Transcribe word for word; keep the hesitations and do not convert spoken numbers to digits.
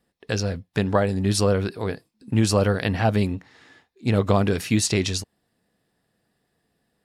as I've been writing the newsletter or newsletter and having, you know, gone to a few stages,